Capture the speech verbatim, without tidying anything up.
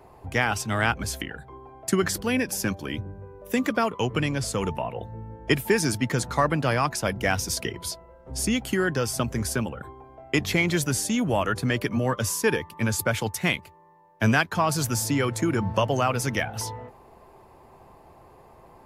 gas in our atmosphere. To explain it simply, think about opening a soda bottle. It fizzes because carbon dioxide gas escapes. SeaCure does something similar. It changes the seawater to make it more acidic in a special tank, and that causes the C O two to bubble out as a gas.